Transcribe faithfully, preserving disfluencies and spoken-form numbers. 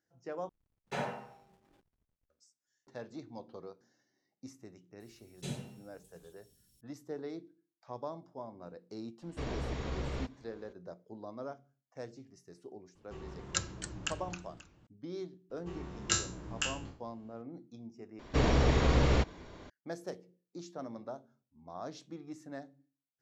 Cevap tercih motoru istedikleri şehirde üniversiteleri listeleyip taban puanları eğitim süresi filtreleri de kullanarak tercih listesi oluşturabilecekler. Taban puan. Bir önceki yılın taban puanlarının inceleyip meslek, iş tanımında maaş bilgisine